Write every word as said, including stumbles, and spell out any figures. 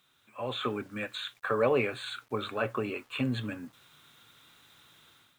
also admits Kerellius was likely a kinsman.